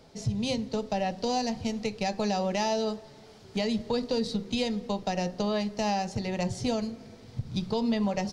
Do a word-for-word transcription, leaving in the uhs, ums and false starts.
Agradecimiento para toda la gente que ha colaborado y ha dispuesto de su tiempo para toda esta celebración y conmemoración.